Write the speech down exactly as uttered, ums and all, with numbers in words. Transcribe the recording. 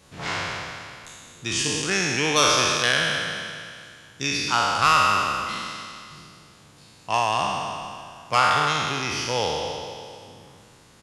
The Supreme Yoga system is adhan, or pertaining to the soul.